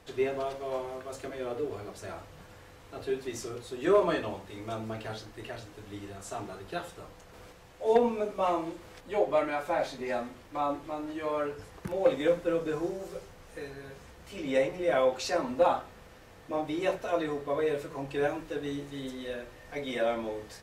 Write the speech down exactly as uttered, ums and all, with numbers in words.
Det, vad, vad, vad ska man göra då, eller säga? Naturligtvis så, så gör man ju någonting, men man kanske, det kanske inte blir den samlade kraften. Om man jobbar med affärsidén, man, man gör målgrupper och behov eh, tillgängliga och kända. Man vet allihopa vad är det för konkurrenter vi, vi eh, agerar mot.